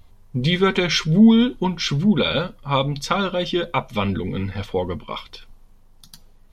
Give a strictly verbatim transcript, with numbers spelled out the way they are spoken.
Die Wörter „schwul“ und „schwuler“ haben zahlreiche Abwandlungen hervorgebracht.